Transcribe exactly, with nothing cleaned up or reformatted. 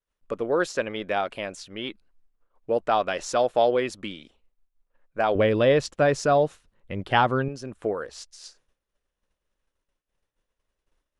But the worst enemy thou canst meet, wilt thou thyself always be. Thou waylayest thyself in caverns and forests.